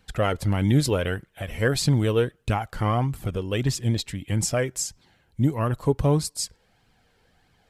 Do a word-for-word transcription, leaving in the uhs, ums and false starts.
Subscribe to my newsletter at harrison wheeler dot com for the latest industry insights, new article posts,